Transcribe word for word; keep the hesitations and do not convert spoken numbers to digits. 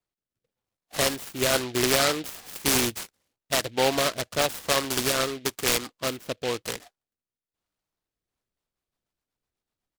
Hence Yan Liang's siege at Boma across from Liang became unsupported.